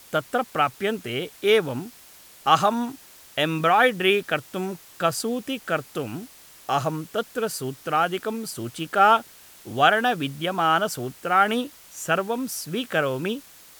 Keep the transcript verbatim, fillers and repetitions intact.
तत्र प्राप्यन्ते एवम् अहम् एम्ब्राय्ड्री कर्तुं कसूति कर्तुम् अहं तत्र सूत्रादिकं सूचिका वर्णविद्यमानसूत्राणि सर्वं स्वीकरोमि